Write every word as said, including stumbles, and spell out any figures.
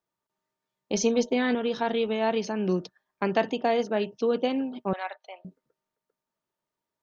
Ezinbestean hori jarri behar izan dut, Antartika ez baitzueten onartzen.